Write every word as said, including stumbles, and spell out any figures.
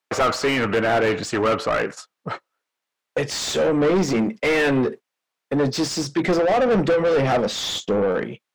I've seen have been ad agency websites. It's so amazing. And and it just is because a lot of them don't really have a story.